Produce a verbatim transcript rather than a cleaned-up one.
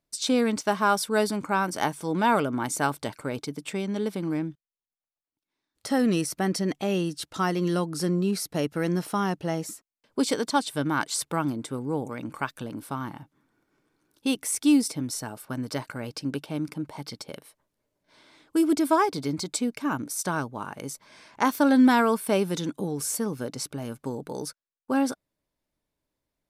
cheer into the house, Rosencrantz, Ethel, Merrill and myself decorated the tree in the living room. Tony spent an age piling logs and newspaper in the fireplace, which at the touch of a match sprung into a roaring, crackling fire. He excused himself when the decorating became competitive. We were divided into two camps, style-wise. Ethel and Merrill favoured an all-silver display of baubles, whereas